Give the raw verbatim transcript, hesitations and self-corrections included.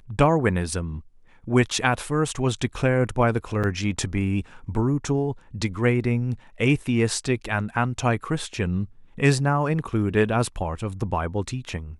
Darwinism, which at first was declared by the clergy to be brutal, degrading, atheistic, and anti-Christian, is now included as part of the Bible teaching.